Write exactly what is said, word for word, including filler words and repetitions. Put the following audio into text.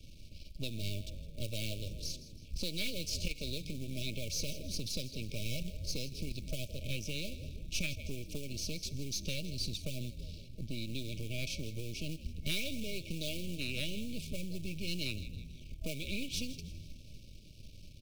the Mount of Olives. So now let's take a look and remind ourselves of something God said through the prophet Isaiah, chapter forty-six, verse ten. This is from the New International Version. I make known the end from the beginning, from ancient